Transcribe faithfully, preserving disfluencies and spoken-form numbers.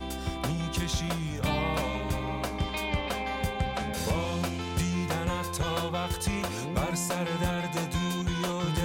میکشی آب با دیدنت تا وقتی بر سر درد دوری و